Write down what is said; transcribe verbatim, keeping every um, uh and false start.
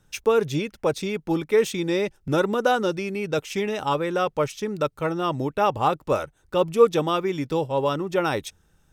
Match પર જીત પછી પુલકેશીને નર્મદા નદીની દક્ષિણે આવેલા પશ્ચિમ દખ્ખણના મોટા ભાગ પર કબજો જમાવી લીધો હોવાનું જણાય છે.